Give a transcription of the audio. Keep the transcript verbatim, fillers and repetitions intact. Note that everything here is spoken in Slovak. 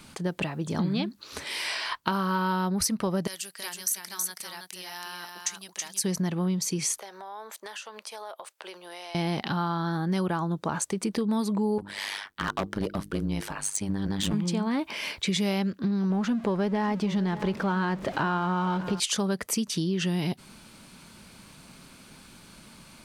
teda pravidelne. Mm-hmm. A musím povedať, že kraniosakrálna terapia účinne pracuje s nervovým systémom v našom tele, ovplyvňuje uh, neurálnu plasticitu mozgu a ovplyvňuje fascie na našom mm-hmm. tele. Čiže um, môžem povedať, že napríklad uh, keď človek cíti, že